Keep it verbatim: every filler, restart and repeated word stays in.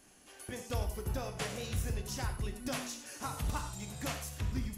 Bent off a dub, the haze and the chocolate Dutch. I pop your guts, leave you